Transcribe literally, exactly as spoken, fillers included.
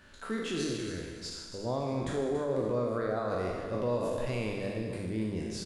Creatures in dreams, belonging to a world above reality, above pain and inconvenience.